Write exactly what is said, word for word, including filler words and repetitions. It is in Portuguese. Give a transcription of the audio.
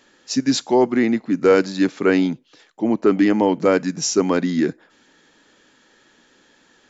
Se descobre a iniquidade de Efraim, como também a maldade de Samaria,